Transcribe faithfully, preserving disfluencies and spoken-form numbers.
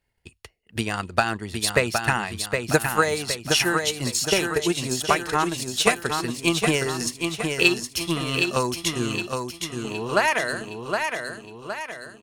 Beyond the boundaries of space-time, the phrase church and state that was used by Thomas Jefferson in his eighteen oh two letter, letter, letter.